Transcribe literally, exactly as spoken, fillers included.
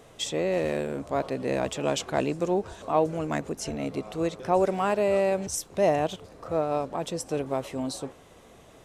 Și poate de același calibru, au mult mai puține edituri. Ca urmare, sper că acest târg va fi un succes.